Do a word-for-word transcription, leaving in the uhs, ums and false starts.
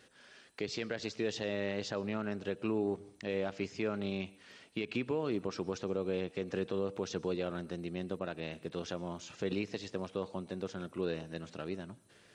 que siempre ha existido ese, esa unión entre club, eh, afición y, y equipo, y por supuesto creo que, que entre todos pues se puede llegar a un entendimiento para que, que todos seamos felices y estemos todos contentos en el club de, de nuestra vida, ¿no?